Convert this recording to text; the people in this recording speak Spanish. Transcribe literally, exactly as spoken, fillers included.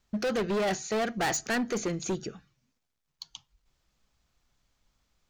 debía ser bastante sencillo.